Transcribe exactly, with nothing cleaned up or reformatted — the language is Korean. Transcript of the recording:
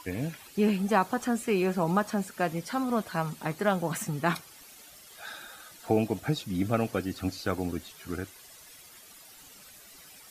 네. 예, 이제 아빠 찬스에 이어서 엄마 찬스까지 참으로 다 알뜰한 것 같습니다. 보험금 팔십이만 원까지 정치 자금으로 지출을 했.